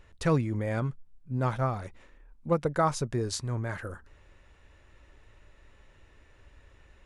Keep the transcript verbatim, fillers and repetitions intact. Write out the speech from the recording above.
Tell you, ma'am, not I. What the gossip is, no matter.